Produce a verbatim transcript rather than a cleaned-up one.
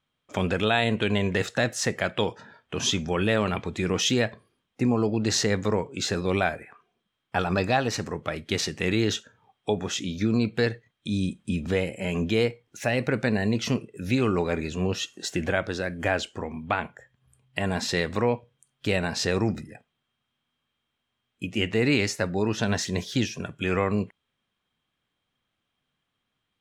Φοντερ Λάιεν, το ενενήντα επτά τοις εκατό των συμβολέων από τη Ρωσία τιμολογούνται σε ευρώ ή σε δολάρια. Αλλά μεγάλες ευρωπαϊκές εταιρείες όπως η Uniper ή η βι εν τζι θα έπρεπε να ανοίξουν δύο λογαριασμούς στην τράπεζα Gazprom Bank, ένα σε ευρώ και ένα σε ρούβλια. Οι εταιρείες θα μπορούσαν να συνεχίσουν να πληρώνουν